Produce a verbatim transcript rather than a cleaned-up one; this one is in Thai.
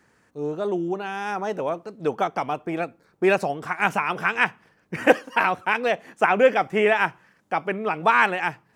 เออก็รู้นะไม่แต่ว่าเดี๋ยวกลับมาปีละปีละสองครั้งอ่ะสามครั้งอ่ะสามครั้งเลยสามเดือนกลับทีแล้วอ่ะกลับเป็นหลังบ้านเลยอ่ะ